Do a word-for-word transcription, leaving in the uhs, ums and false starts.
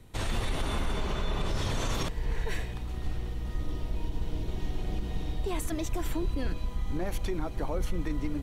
Wie hast du mich gefunden? Neftin hat geholfen, den Dimensionen